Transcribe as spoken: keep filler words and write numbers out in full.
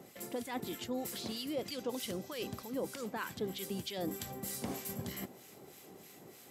专家指出，十一月六中全会恐有更大政治地震。